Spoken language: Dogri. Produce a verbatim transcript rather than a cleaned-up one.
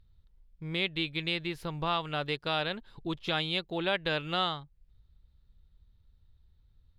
में डिग्गने दी संभावना दे कारण उचाइयें कोला डरना आं।